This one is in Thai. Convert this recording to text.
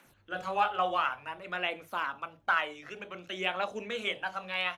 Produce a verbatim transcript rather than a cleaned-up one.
แล้วถ้าว่าระหว่างนั้นไอ้แมลงสาบมันไต่ขึ้นไปบนเตียงแล้วคุณไม่เห็นนะทำไงอะ